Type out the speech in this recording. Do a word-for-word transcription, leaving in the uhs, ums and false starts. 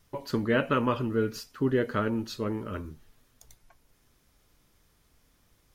zum Gärtner machen willst, tu dir keinen Zwang an.